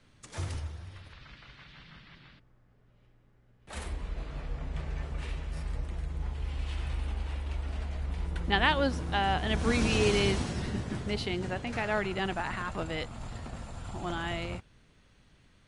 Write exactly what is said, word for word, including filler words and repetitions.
Now that was uh, an abbreviated mission because I think I'd already done about half of it when I